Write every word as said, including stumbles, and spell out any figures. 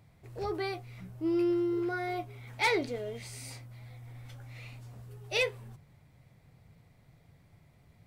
obey my elders. If